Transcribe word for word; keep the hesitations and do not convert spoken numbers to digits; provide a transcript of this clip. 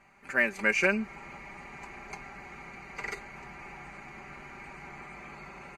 transmission.